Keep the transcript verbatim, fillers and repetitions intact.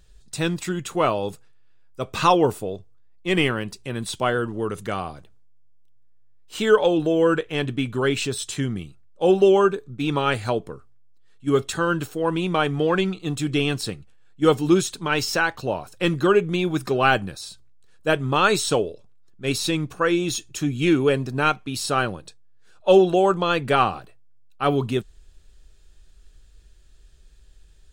ten through twelve, the powerful, inerrant, and inspired Word of God. Hear, O Lord, and be gracious to me. O Lord, be my helper. You have turned for me my mourning into dancing. You have loosed my sackcloth and girded me with gladness, that my soul may sing praise to you and not be silent. O Lord my God, I will give